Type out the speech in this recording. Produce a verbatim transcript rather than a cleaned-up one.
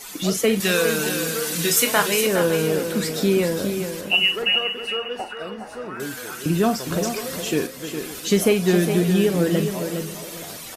j'essaye de, de séparer euh, tout ce qui est euh, exigence. Je, je, j'essaye de, de lire la, la